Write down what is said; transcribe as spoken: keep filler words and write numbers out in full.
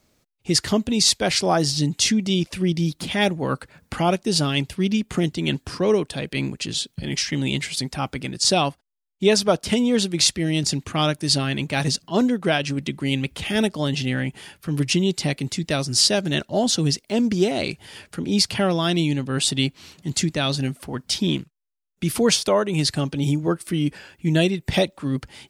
His company specializes in two D, three D C A D work, product design, three D printing, and prototyping, which is an extremely interesting topic in itself. He has about ten years of experience in product design and got his undergraduate degree in mechanical engineering from Virginia Tech in two thousand seven and also his M B A from East Carolina University in two thousand fourteen. Before starting his company, he worked for United Pet Group